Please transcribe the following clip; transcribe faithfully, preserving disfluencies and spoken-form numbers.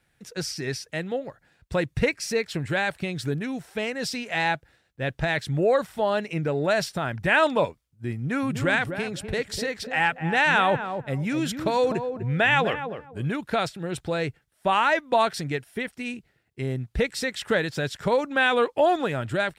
assists, and more. Play Pick Six from DraftKings, the new fantasy app that packs more fun into less time. Download the new, new DraftKings Pick, Pick Six app, app now, now and use, and use code, code Maller. Maller. The new customers play five bucks and get fifty in Pick Six credits. That's code Maller only on DraftKings.